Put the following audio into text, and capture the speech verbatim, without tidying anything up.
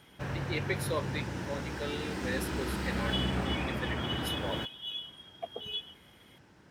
The apex of the conical meniscus cannot be definitely small.